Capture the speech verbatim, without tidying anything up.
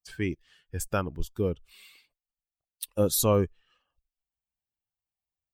feet. His stand-up was good. Uh, so